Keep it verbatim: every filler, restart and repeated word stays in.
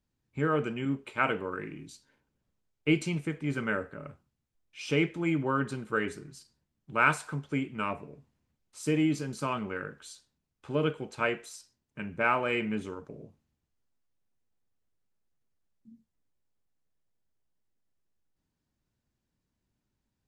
Here are the new categories. eighteen fifties America, shapely words and phrases, last complete novel, cities and song lyrics, political types, and ballet miserable.